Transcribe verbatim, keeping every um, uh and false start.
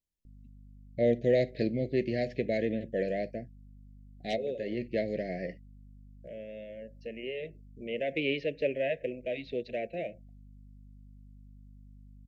और थोड़ा फिल्मों के इतिहास के बारे में पढ़ रहा था। आप ओ बताइए क्या हो रहा है। अ, चलिए, मेरा भी यही सब चल रहा है, फिल्म का भी सोच रहा था।